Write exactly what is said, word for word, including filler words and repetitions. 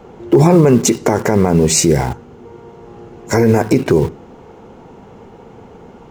Tuhan menciptakan manusia. Karena itu,